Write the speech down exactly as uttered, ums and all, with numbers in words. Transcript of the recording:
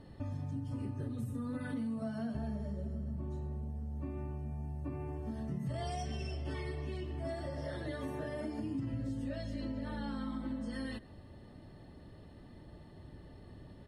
to keep them from running wild. They can keep that on your face, stretch it down.